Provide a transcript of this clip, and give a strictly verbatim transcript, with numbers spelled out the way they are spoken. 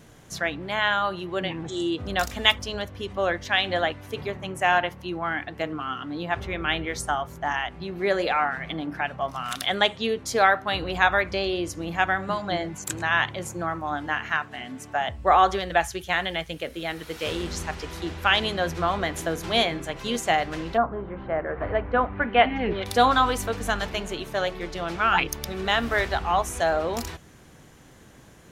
right now. You wouldn't yes. be, you know, connecting with people or trying to like figure things out if you weren't a good mom. And you have to remind yourself that you really are an incredible mom. And like you, to our point, we have our days, we have our moments, and that is normal and that happens. But we're all doing the best we can. And I think at the end of the day, you just have to keep finding those moments, those wins, like you said, when you don't lose your shit, or like don't forget, yes. to, don't always focus on the things that you feel like you're doing wrong. Right. Remember to also